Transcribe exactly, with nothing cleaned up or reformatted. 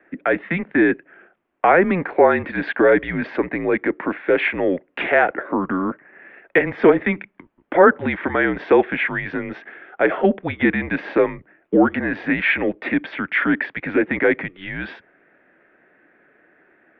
I think that I'm inclined to describe you as something like a professional cat herder. And so I think partly for my own selfish reasons, I hope we get into some organizational tips or tricks because I think I could use